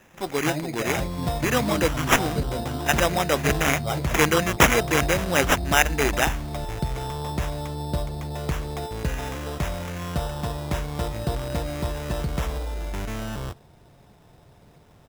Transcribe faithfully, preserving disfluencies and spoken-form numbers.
Pogore pogore biro mondo gichung kata mondo gine kendo nitie bende ng'wech mar ndiga